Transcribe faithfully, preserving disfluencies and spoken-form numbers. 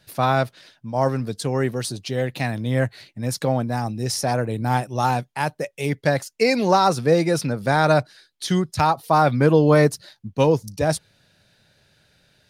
five, Marvin Vettori versus Jared Cannonier, and it's going down this Saturday night live at the Apex in Las Vegas, Nevada. Two top five middleweights, both desperate